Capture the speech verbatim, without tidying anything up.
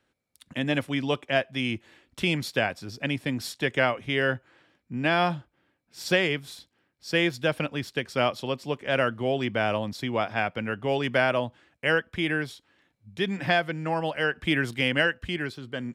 And then if we look at the team stats, does anything stick out here? Nah. Saves. Saves definitely sticks out. So let's look at our goalie battle and see what happened. Our goalie battle, Eric Peters didn't have a normal Eric Peters game. Eric Peters has been